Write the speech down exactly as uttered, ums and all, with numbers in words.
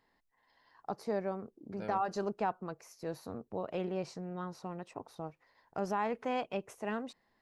Atıyorum bir Evet. dağcılık yapmak istiyorsun. Bu elli yaşından sonra çok zor. Özellikle ekstrem